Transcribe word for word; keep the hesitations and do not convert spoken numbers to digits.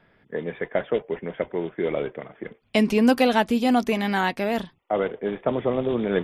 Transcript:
En ese caso, pues no se ha producido la detonación. Entiendo que el gatillo no tiene nada que ver. A ver, estamos hablando de un,